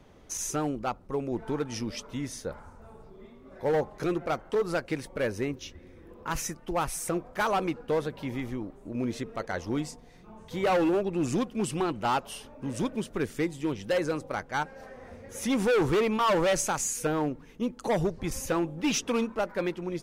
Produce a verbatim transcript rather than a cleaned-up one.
ação da promotora de justiça, colocando para todos aqueles presentes a situação calamitosa que vive o, o município de Pacajus, que ao longo dos últimos mandatos, dos últimos prefeitos, de uns dez anos para cá, se envolveram em malversação, em corrupção, destruindo praticamente o município.